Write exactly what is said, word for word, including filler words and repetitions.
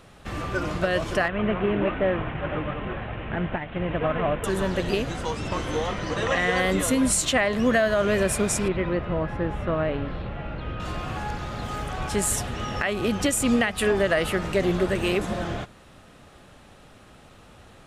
But I'm in the game because I'm passionate about horses in the game, and since childhood I was always associated with horses, so I just I it just seemed natural that I should get into the game.